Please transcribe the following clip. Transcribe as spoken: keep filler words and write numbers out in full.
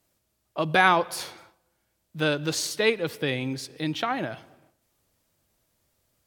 about the, the state of things in China.